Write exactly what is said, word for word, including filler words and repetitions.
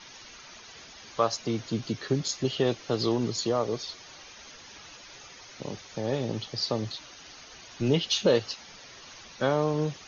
Was, die, die, die künstliche Person des Jahres? Okay, interessant. Nicht schlecht. Ähm,